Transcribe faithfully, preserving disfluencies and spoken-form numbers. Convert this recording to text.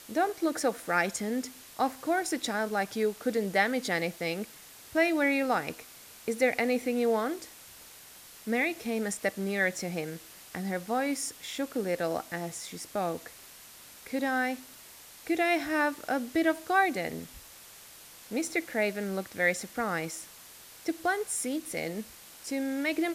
Don't look so frightened. Of course a child like you couldn't damage anything. Play where you like. Is there anything you want?" Mary came a step nearer to him, and her voice shook a little as she spoke. Could I, could I have a bit of garden?" Mister Craven looked very surprised. "To plant seeds in? To make them